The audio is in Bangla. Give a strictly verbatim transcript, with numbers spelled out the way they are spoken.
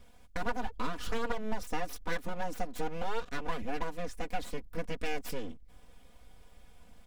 আমাদের আসন্ন সেলস পারফরম্যান্সের জন্য আমরা হেড অফিস থেকে স্বীকৃতি পেয়েছি।